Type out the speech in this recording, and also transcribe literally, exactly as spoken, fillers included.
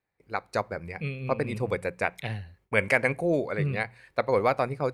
รับจ็อบแบบเนี้ยเพราะเป็น introvert จัดๆเหมือนกันทั้งคู่อะไรอย่างเงี้ยแต่ปรากฏว่าตอนที่เขา